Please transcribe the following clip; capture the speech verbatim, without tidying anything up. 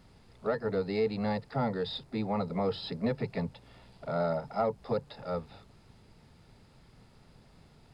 record of the eighty-ninth Congress be one of the most significant uh, output of